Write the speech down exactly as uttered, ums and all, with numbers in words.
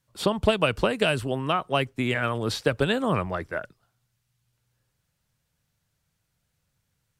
some play-by-play guys will not like the analyst stepping in on them like that.